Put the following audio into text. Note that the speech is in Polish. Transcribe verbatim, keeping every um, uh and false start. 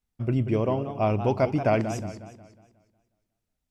Diabli biorą albo kapitalizm.